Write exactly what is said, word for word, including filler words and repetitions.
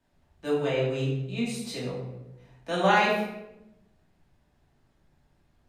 the way we used to. The life